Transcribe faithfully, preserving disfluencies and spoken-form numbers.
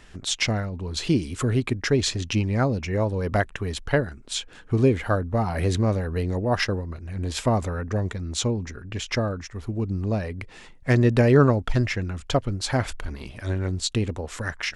Its child was he, for he could trace his genealogy all the way back to his parents, who lived hard by, his mother being a washerwoman and his father a drunken soldier, discharged with a wooden leg, and a diurnal pension of twopence halfpenny and an unstatable fraction.